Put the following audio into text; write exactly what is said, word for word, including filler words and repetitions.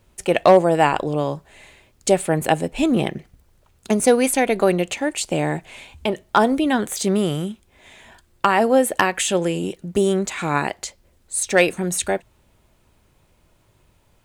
get over that little difference of opinion. And so we started going to church there, and unbeknownst to me, I was actually being taught straight from scripture.